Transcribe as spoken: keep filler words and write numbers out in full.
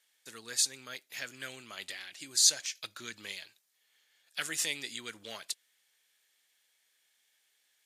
that are listening might have known my dad. He was such a good man. Everything that you would want.